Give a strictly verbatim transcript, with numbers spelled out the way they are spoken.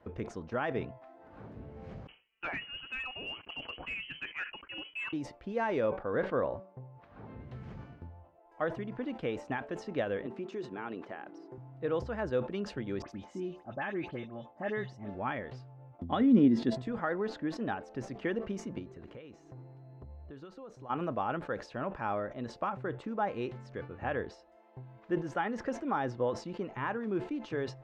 Pixel driving. P I O peripheral. Our three D printed case snap fits together and features mounting tabs. It also has openings for U S B C, a battery cable, headers, and wires. All you need is just two hardware screws and nuts to secure the P C B to the case. There's also a slot on the bottom for external power and a spot for a two by eight strip of headers. The design is customizable, so you can add or remove features